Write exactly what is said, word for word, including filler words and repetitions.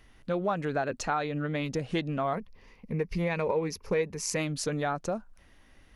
No wonder that Italian remained a hidden art, and the piano always played the same sonata.